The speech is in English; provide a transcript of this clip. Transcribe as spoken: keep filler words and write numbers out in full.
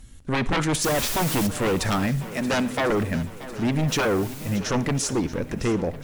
The reporter sat thinking for a time, and then followed him, leaving Joe in a drunken sleep at the table.